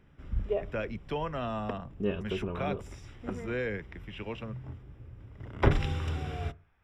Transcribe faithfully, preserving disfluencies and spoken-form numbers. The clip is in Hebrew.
את העיתון המשוקץ הזה, כפי שראש הממשלה...